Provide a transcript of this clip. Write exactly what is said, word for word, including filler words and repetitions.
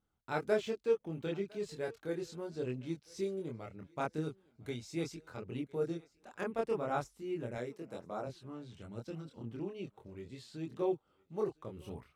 ارداہ شیتھ تہٕ کنتٲجی کِس رٮ۪تہٕ کٲلِس منٛز رنجیت سنگھ نہِ مرنہٕ پتہٕ گٔیہِ سیٲسی کھلبلی پٲدٕ، تہٕ اَمہِ پتہٕ وراثتی لڑایہٕ تہٕ دربارس منٛز جمٲژن ہٕنٛز أنٛدروٗنی خونریزی سۭتۍ گوٚو مُلک کمزور۔